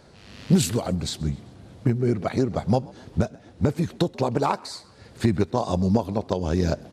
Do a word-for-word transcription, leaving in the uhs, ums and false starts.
نزلوا على النسبيه، مين ما يربح يربح، ما ما فيك تطلع، بالعكس في بطاقه ممغنطه وهي